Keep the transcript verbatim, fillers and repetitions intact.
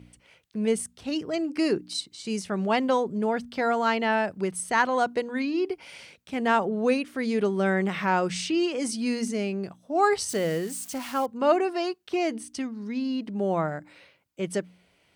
Miss Caitlin Gooch. She's from Wendell, North Carolina with Saddle Up and Read. Cannot wait for you to learn how she is using horses to help motivate kids to read more. It's a